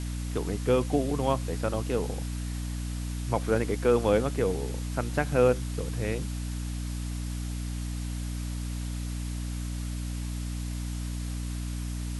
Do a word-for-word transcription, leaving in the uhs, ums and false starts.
kiểu cái cơ cũ đúng không, để cho nó kiểu mọc ra những cái cơ mới nó kiểu săn chắc hơn kiểu thế.